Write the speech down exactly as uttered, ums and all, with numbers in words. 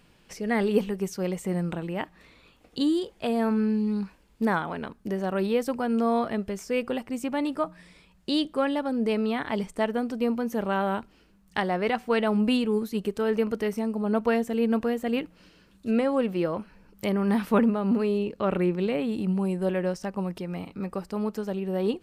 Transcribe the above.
y es lo que suele ser en realidad. Y eh, nada, bueno, desarrollé eso cuando empecé con las crisis de pánico y con la pandemia, al estar tanto tiempo encerrada, al haber afuera un virus y que todo el tiempo te decían como no puedes salir, no puedes salir, me volvió en una forma muy horrible y, y muy dolorosa, como que me, me costó mucho salir de ahí.